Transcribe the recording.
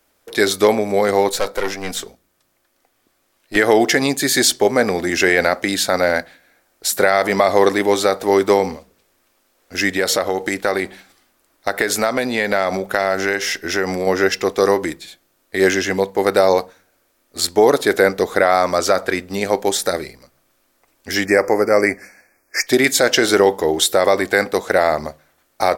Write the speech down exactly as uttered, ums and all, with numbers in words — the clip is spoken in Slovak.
z domu môjho otca tržnicu. Jeho učeníci si spomenuli, že je napísané: Strávi ma horlivosť za tvoj dom. Židia sa ho opýtali: Aké znamenie nám ukážeš, že môžeš toto robiť? Ježiš im odpovedal: Zborte tento chrám a za tri dní ho postavím. Židia povedali: štyridsaťšesť rokov stavali tento chrám a